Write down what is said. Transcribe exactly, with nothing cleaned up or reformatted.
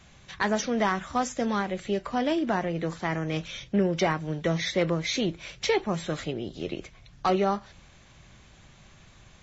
ازشون درخواست معرفی کالایی برای دختران نوجوان داشته باشید، چه پاسخی میگیرید؟ آیا